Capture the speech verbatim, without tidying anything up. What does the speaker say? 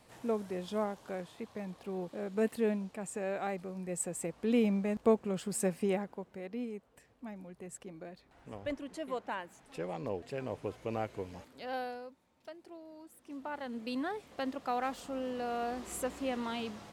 loc de joacă și pentru bătrâni ca să aibă unde să se plimbe, pocloșul să fie acoperit, mai multe schimbări. No. Pentru ce votați? Ceva nou, ce nu a fost până acum? Uh, pentru schimbare în bine, pentru ca orașul uh, să fie mai